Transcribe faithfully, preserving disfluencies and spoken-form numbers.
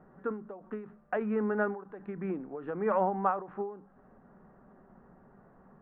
يتم توقيف أي من المرتكبين وجميعهم معروفون